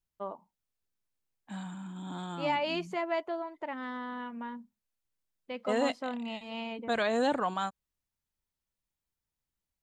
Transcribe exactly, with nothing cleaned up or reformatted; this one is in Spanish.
Y Ah, ahí se ve todo un trama de es cómo de- son ellos. pero es de romance.